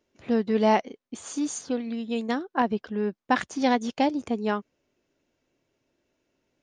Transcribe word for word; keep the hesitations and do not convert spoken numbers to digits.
De la Siciliana avec le Parti radical italien.